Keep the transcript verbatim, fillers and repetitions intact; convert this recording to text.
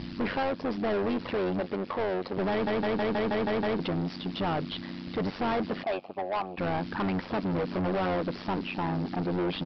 We felt as though we three had been called to the very, very, very, very, very, very regions to judge, to decide the fate of a wanderer coming suddenly from a world of sunshine and illusion.